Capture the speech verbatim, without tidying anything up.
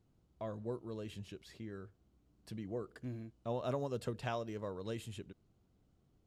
our work relationships here to be work. Mm-hmm. I, I don't want the totality of our relationship to